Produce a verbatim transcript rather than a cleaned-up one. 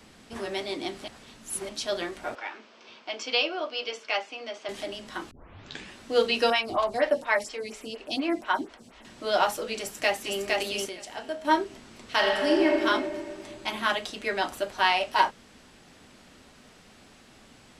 Women and Infants in the Children Program. And today we'll be discussing the Symphony Pump. We'll be going over the parts to receive in your pump. We'll also be discussing the usage of the pump, how to clean your pump, and how to keep your milk supply up.